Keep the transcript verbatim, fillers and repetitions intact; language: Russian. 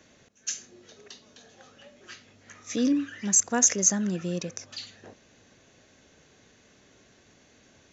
фильм москва слезам не верит